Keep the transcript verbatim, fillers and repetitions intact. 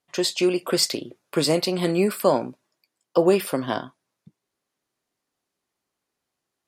actress Julie Christie presenting her new film, Away From Her.